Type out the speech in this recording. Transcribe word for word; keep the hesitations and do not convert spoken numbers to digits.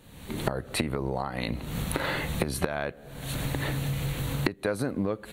Arctiva line is that it doesn't look